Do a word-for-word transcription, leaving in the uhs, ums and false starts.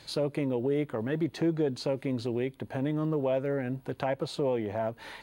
soaking a week, or maybe two good soakings a week, depending on the weather and the type of soil you have.